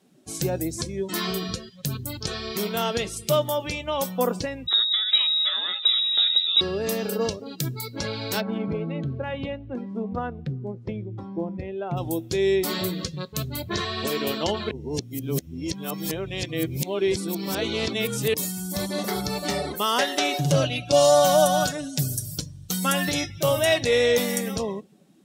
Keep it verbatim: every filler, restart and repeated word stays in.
se adició. Y una vez tomo vino por sentido error, nadie viene trayendo en su mano consigo con el la botella. Fueron hombres y los en more su may en excel. Maldito licor, maldito veneno.